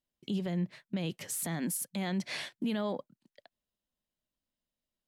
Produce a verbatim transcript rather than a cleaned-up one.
even make sense. And, you know,